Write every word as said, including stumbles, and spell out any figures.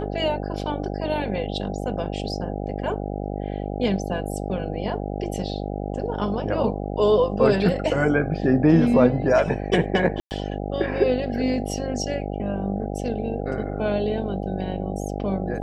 veya kafamda karar vereceğim. Sabah şu saatte kalk, yarım saat sporunu yap, bitir. Değil mi? Ama ya yok. O böyle... O çok öyle bir şey değil sanki yani. O böyle büyütülecek ya. Bir türlü toparlayamadım yani o spor